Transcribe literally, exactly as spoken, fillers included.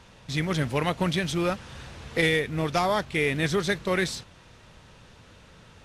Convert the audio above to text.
Hicimos en forma concienzuda, eh, nos daba que en esos sectores